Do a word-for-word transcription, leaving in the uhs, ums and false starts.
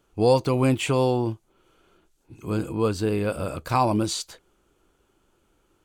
Walter Winchell was a, a, a columnist.